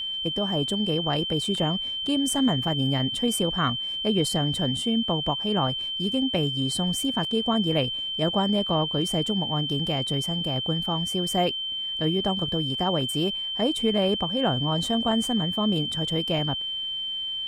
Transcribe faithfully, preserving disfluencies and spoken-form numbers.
亦都係中紀委秘書長兼新聞發言人崔少鵬一月上旬宣布薄熙來已經被移送司法機關以嚟，有關呢一個舉世矚目案件嘅最新嘅官方消息。對於當局到而家為止喺處理薄熙來案相關新聞方面採取嘅密